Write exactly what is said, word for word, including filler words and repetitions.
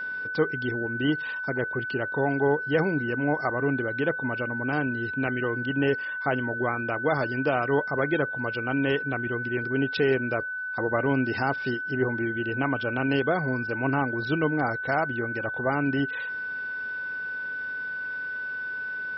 igihumbi hagakurikira Kongo yahungiyemwo abarundi bagera ku majana umunani na mirongo ine hanyuma u Rwanda rwahaye indaro abagera ku majana ane na mirongo irindwi n'icenda. Abo barundi hafi ibihumbi bibiri n'amajana ane bahunze mu ntango z'uno mwaka biyongera ku bandi